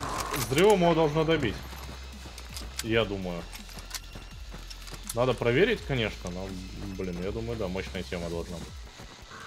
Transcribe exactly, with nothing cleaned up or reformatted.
Взрывом его должно добить. Я думаю. Надо проверить, конечно, но, блин, я думаю, да, мощная тема должна быть.